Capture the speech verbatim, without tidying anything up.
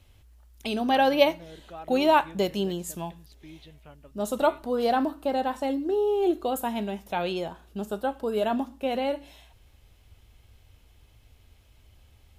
Y número diez, cuida de ti mismo. Nosotros pudiéramos querer hacer mil cosas en nuestra vida. Nosotros pudiéramos querer